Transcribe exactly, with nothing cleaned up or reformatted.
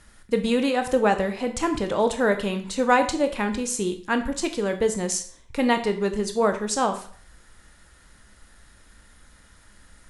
The beauty of the weather had tempted Old Hurricane to ride to the county seat on particular business connected with his ward herself.